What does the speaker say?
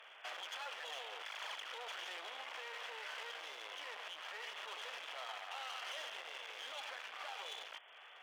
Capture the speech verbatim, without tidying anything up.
Escuchando W T T M dieciséis ochenta A M, localizado